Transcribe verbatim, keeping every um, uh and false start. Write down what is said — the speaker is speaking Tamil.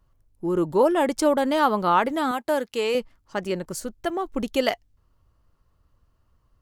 ஒரு கோல் அடிச்ச உடனே அவங்க ஆடின ஆட்டம் இருக்கே, அது எனக்கு சுத்தமா புடிக்கல.